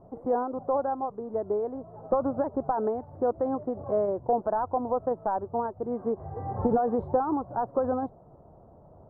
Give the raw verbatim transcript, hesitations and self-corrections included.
Iniciando toda a mobília dele, todos os equipamentos que eu tenho que é, comprar, como você sabe, com a crise que nós estamos, as coisas não